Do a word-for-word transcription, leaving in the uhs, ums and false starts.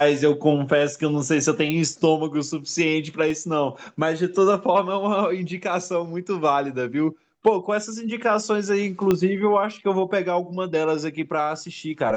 Mas eu confesso que eu não sei se eu tenho estômago suficiente para isso, não. Mas, de toda forma, é uma indicação muito válida, viu? Pô, com essas indicações aí, inclusive, eu acho que eu vou pegar alguma delas aqui para assistir, cara.